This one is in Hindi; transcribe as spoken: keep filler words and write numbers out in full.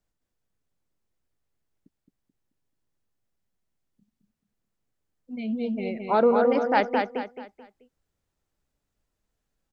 नहीं है, और उन्होंने स्टार्टिंग